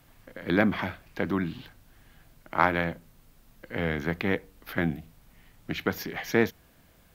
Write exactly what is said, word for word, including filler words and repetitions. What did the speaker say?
لمحة تدل على ذكاء فني، مش بس إحساس.